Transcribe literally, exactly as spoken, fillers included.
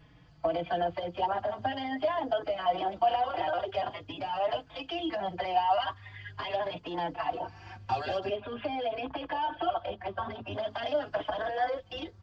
Por eso no se decía más transferencia, entonces había un colaborador que retiraba los cheques y los entregaba a los destinatarios. Hablaste. Lo que sucede en este caso es que esos destinatarios empezaron a decir